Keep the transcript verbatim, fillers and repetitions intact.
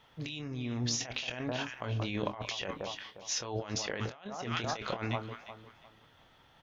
the new section or new object. So once you're done, simply click on